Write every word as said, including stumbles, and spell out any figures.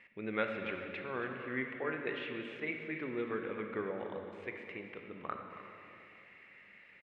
When the messenger returned, he reported that she was safely delivered of a girl on the sixteenth of the month.